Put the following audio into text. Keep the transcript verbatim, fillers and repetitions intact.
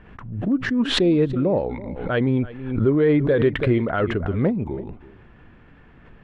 Would you say it long? I mean, the way that it came out of the mangle.